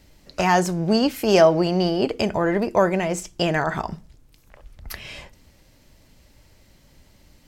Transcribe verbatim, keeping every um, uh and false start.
as we feel we need in order to be organized in our home.